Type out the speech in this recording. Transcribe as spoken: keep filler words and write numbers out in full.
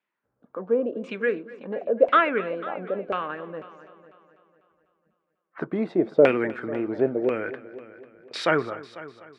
I've got really easy roof, and it, the irony that I'm going to die on this. The beauty of soloing for me was in the word solo.